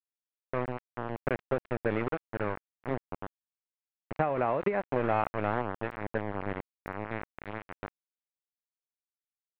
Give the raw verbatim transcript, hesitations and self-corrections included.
Son tres trozos de libros, pero no, o sea, o la odias o la, o la amas, ¿eh? No tengo